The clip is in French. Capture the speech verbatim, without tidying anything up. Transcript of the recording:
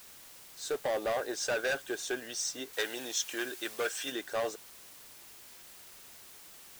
Cependant, il s'avère que celui-ci est minuscule et Buffy l'écrase.